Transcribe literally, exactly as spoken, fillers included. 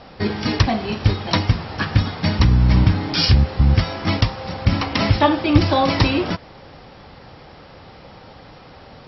Something salty.